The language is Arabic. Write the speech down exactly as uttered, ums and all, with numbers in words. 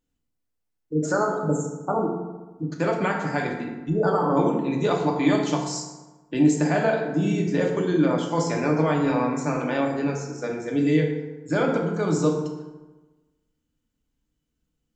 بس انا بس انا اختلاف معاك في حاجه، دي, دي انا بقول ان دي اخلاقيات شخص، لان استحاله دي تلاقيها في كل الاشخاص. يعني انا طبعا أنا مثلا انا معايا واحد هنا ز- زميل ليا، زي ما انت بتقول كده بالظبط.